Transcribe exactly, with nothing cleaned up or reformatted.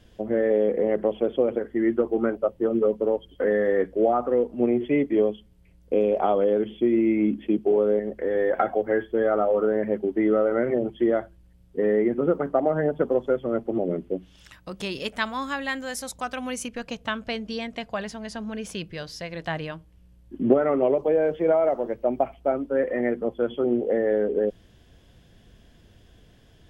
Eh, en el proceso de recibir documentación de otros eh, cuatro municipios, eh, a ver si, si pueden eh, acogerse a la orden ejecutiva de emergencia. Eh, y entonces pues estamos en ese proceso en estos momentos. Ok, estamos hablando de esos cuatro municipios que están pendientes. ¿Cuáles son esos municipios, secretario? Bueno, no lo podía decir ahora porque están bastante en el proceso eh, de